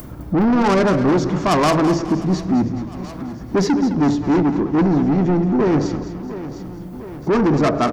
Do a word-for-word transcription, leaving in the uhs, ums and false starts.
Um não era dois que falava nesse tipo de espírito. Esse tipo de espírito, eles vivem de doenças. Quando eles atacam